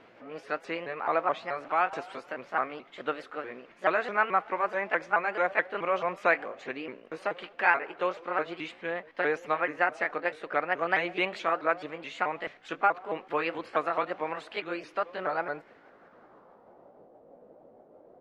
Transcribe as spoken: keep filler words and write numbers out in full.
administracyjnym, ale właśnie w walce z przestępstwami środowiskowymi zależy nam na wprowadzeniu tak zwanego efektu mrożącego, czyli wysokich kar, i to już wprowadziliśmy. To jest nowelizacja kodeksu karnego, największa od lat dziewięćdziesiątych. W przypadku województwa zachodniopomorskiego istotnym elementem